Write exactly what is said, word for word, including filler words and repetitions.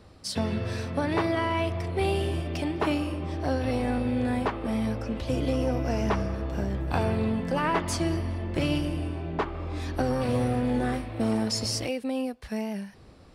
Someone like me can be a real nightmare, completely aware, but I'm glad to be a real nightmare, so save me a prayer.